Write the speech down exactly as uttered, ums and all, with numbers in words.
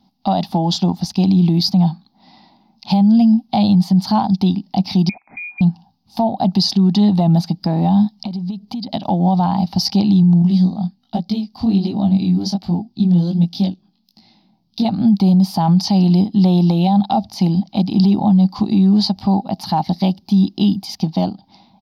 og at foreslå forskellige løsninger. Handling er en central del af kritisk tænkning. For at beslutte, hvad man skal gøre, er det vigtigt at overveje forskellige muligheder, og det kunne eleverne øve sig på i mødet med Kjeld. Gennem denne samtale lagde læreren op til, at eleverne kunne øve sig på at træffe rigtige etiske valg